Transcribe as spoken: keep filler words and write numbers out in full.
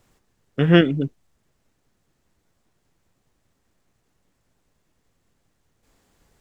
اهم، اهم.